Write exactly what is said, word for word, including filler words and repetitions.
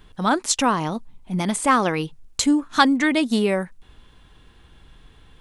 A month's trial, and then a salary, two hundred a year.